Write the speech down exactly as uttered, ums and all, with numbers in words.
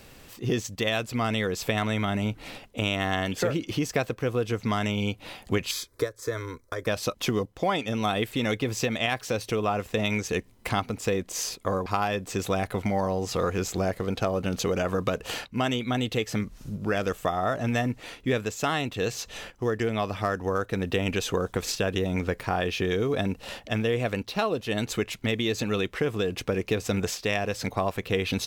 his dad's money or his family money. And sure. so he, he's got the privilege of money, which gets him, I guess, to a point in life. You know, it gives him access to a lot of things. It compensates or hides his lack of morals or his lack of intelligence or whatever. But money money takes him rather far. And then you have the scientists who are doing all the hard work and the dangerous work of studying the kaiju. And, and they have intelligence, which maybe isn't really privilege, but it gives them the status and qualifications